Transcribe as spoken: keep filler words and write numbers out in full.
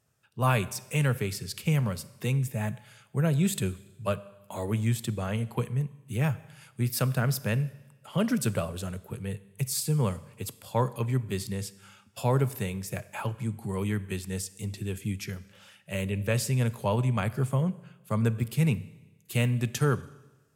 Lights, interfaces, cameras, things that we're not used to. But are we used to buying equipment? Yeah. We sometimes spend hundreds of dollars on equipment. It's similar. It's part of your business, part of things that help you grow your business into the future. And investing in a quality microphone from the beginning can deter